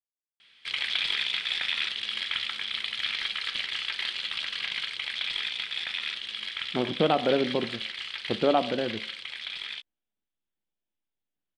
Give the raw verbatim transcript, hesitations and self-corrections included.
انا كنت بلعب بلابل برضه. كنت بلعب بلابل.